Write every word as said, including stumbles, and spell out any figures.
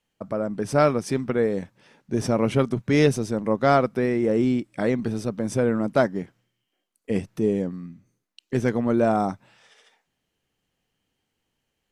para empezar, siempre desarrollar tus piezas, enrocarte y ahí, ahí empezás a pensar en un ataque. Este, esa es como la,